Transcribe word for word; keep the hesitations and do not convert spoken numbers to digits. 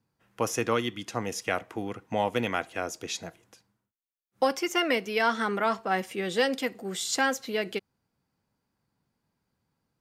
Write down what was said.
با صدای بیتا مسگرپور معاون مرکز بشنوید. اوتیت مدیا همراه با افیوژن که گوشچسب یا